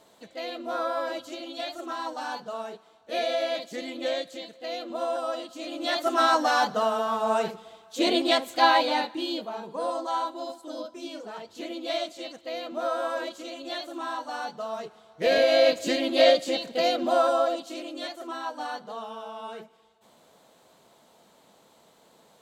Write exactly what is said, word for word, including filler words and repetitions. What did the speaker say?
Ты мой черенец молодой, эх, черенечек, ты мой черенец молодой. Черенецкое пиво в голову вступило, черенечек, ты мой черенец молодой. Эх, черенечек, ты мой черенец молодой.